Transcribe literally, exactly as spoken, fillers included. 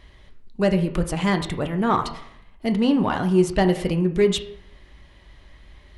whether he puts a hand to it or not, and meanwhile he is benefiting the bridge